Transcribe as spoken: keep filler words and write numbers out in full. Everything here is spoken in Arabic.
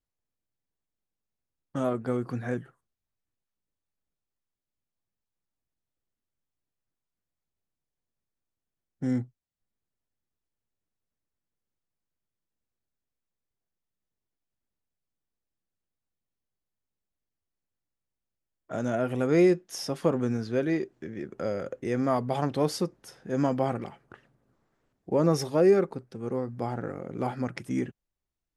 اه الجو يكون حلو. مم. انا اغلبيه السفر بالنسبه لي بيبقى يا اما على البحر المتوسط يا اما على البحر الاحمر. وانا صغير كنت بروح البحر الاحمر كتير.